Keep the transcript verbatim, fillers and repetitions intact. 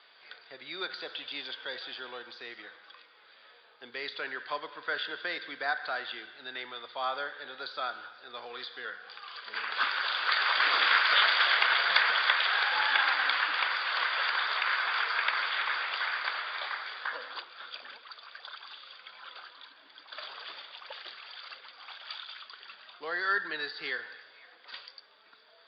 Have you accepted Jesus Christ as your Lord and Savior? And based on your public profession of faith, we baptize you in the name of the Father, and of the Son, and the Holy Spirit. Amen. Lori Erdman is here.